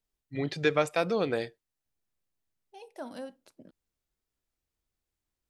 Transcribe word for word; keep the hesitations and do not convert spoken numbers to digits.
Muito devastador, né? Então, eu